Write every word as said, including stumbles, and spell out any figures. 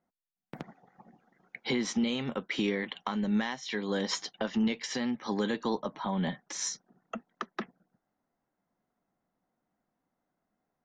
His name appeared on the master list of Nixon political opponents.